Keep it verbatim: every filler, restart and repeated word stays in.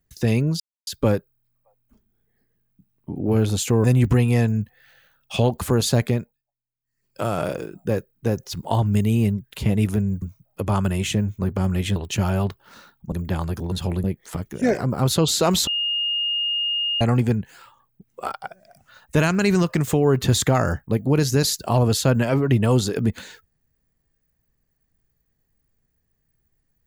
things, but where's the story? Then you bring in Hulk for a second. Uh, that that's all mini and can't even Abomination, like Abomination, little child, look him down like a little holding like fuck. Yeah. I'm, I'm so I'm so I don't even uh, that I'm not even looking forward to Scar. Like, what is this? All of a sudden, everybody knows it. I mean,